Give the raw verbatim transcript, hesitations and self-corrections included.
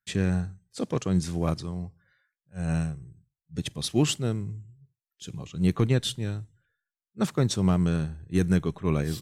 się, co począć z władzą, być posłusznym, czy może niekoniecznie. No w końcu mamy jednego króla